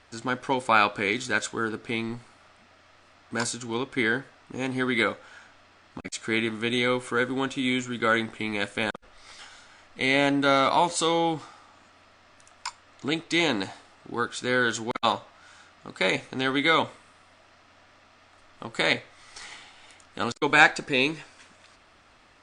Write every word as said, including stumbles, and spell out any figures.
This is my profile page. That's where the ping message will appear. And here we go. Mike's created a video for everyone to use regarding Ping F M. And uh, also LinkedIn works there as well. Okay, and there we go. Okay, now let's go back to Ping.